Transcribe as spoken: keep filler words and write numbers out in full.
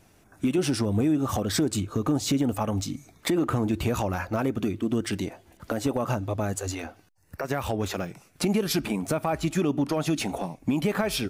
也就是说，没有一个好的设计和更先进的发动机，这个坑就填好了，哪里不对多多指点。感谢观看，拜拜，再见。大家好，我小雷。今天的视频在发起俱乐部装修情况，明天开始